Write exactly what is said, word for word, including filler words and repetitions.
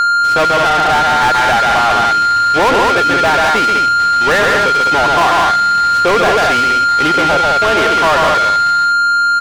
Sometimes at that body, one will sit in the back seat, rarely with a small car, so that seat, and you can have plenty of cargo.